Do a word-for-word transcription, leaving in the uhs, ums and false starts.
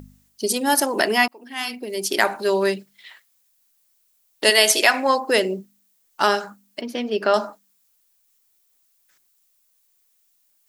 Trái Chim Hót Trong Mộng Bạn Ngai cũng hay, quyển này chị đọc rồi. Đợt này chị đang mua quyển Ờ, em xem gì cơ?